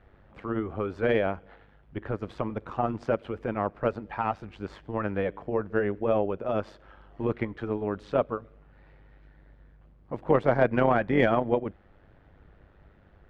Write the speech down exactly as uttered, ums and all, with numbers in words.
through Hosea, because of some of the concepts within our present passage this morning. They accord very well with us looking to the Lord's Supper. Of course, I had no idea what would